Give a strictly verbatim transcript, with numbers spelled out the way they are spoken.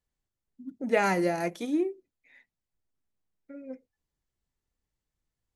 Ya, ya, aquí, mm,